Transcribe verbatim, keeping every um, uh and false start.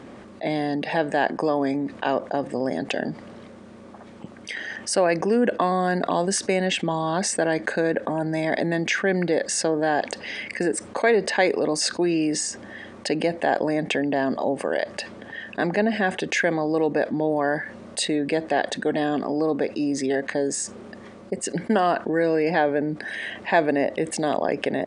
and have that glowing out of the lantern. So I glued on all the Spanish moss that I could on there and then trimmed it so that, because it's quite a tight little squeeze to get that lantern down over it. I'm going to have to trim a little bit more to get that to go down a little bit easier because it's not really having, having it. It's not liking it.